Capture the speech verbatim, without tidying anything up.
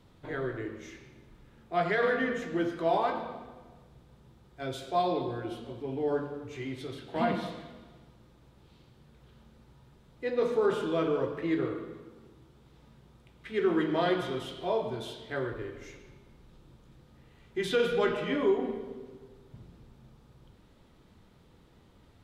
heritage. A heritage with God as followers of the Lord Jesus Christ. In the first letter of Peter, Peter reminds us of this heritage. He says, but you